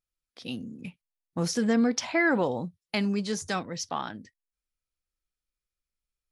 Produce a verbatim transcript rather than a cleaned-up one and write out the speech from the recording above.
Most of them are terrible, and we just don't respond.